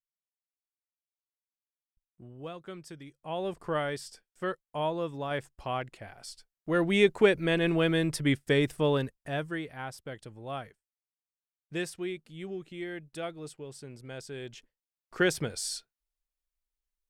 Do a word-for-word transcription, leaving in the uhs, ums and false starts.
Welcome to the All of Christ for All of Life podcast, where we equip men and women to be faithful in every aspect of life. This week, you will hear Douglas Wilson's message, Christmas.